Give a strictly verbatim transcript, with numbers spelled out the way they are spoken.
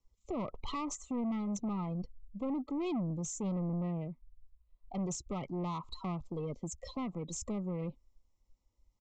thought passed through a man's mind, then a grin was seen in the mirror, and the sprite laughed heartily at his clever discovery.